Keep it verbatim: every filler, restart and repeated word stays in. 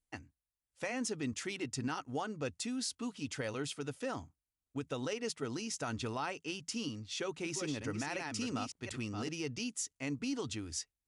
Fans have been treated to not one but two spooky trailers for the film, with the latest released on July eighteenth showcasing a dramatic team-up between Lydia Deetz and Beetlejuice